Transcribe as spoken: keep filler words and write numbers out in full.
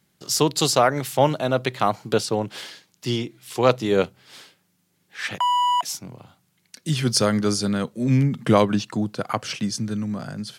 sozusagen von einer bekannten Person, die vor dir scheiße war? Ich würde sagen, das ist eine unglaublich gute abschließende Nummer eins